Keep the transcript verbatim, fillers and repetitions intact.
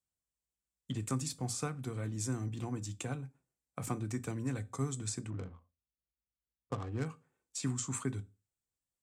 Il est indispensable de réaliser un bilan médical afin de déterminer la cause de ces douleurs. Par ailleurs, si vous souffrez de